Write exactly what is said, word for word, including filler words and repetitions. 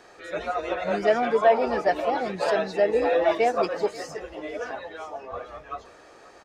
Nous allons déballer nos affaires et nous sommes allés faire des courses.